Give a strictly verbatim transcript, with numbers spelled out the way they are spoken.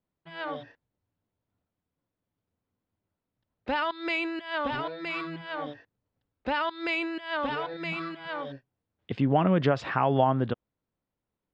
now. Pound me now. Pound me now. Pound me now. Pound me now. If you want to adjust how long the